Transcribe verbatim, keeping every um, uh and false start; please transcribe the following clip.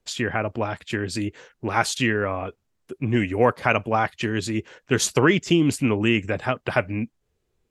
year had a black jersey. Last year, uh, New York had a black jersey. There's three teams in the league that have, have